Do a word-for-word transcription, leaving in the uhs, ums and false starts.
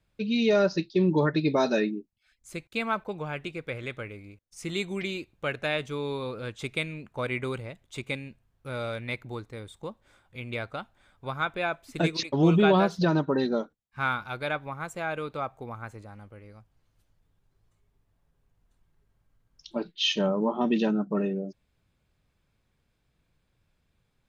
की या सिक्किम गुवाहाटी के बाद आएगी? सिक्किम आपको गुवाहाटी के पहले पड़ेगी। सिलीगुड़ी पड़ता है जो चिकन कॉरिडोर है, चिकन नेक बोलते हैं उसको, इंडिया का। वहाँ पे आप सिलीगुड़ी अच्छा, वो भी कोलकाता वहां से से। जाना पड़ेगा? हाँ, अगर आप वहाँ से आ रहे हो तो आपको वहाँ से जाना पड़ेगा। अच्छा, वहां भी जाना पड़ेगा।